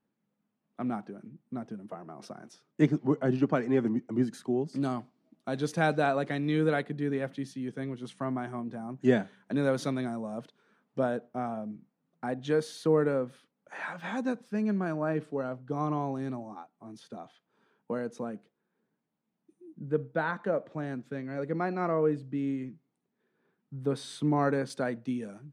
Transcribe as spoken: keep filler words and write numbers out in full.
I'm not doing not doing environmental science. Yeah, did you apply to any other mu- music schools? No. I just had that, like, I knew that I could do the F G C U thing, which is from my hometown. Yeah. I knew that was something I loved. But um, I just sort of, I've had that thing in my life where I've gone all in a lot on stuff, where it's like the backup plan thing, right? Like, it might not always be the smartest idea,